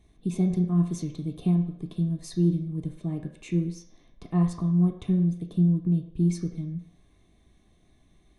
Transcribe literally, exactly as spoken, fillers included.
He sent an officer to the camp of the King of Sweden with a flag of truce to ask on what terms the king would make peace with him.